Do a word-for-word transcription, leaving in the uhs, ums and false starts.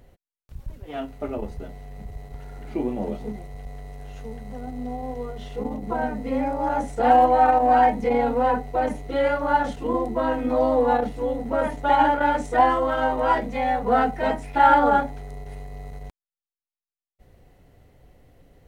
Пожалуйста. Шуба новая. Шуба новая, шуба белая, салава дева поспела. Шуба новая, шуба старая, салава дева как стала.